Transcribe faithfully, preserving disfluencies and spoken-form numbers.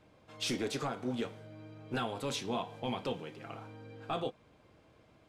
受到这款侮辱，那我做是我，我嘛躲袂掉啦。啊无，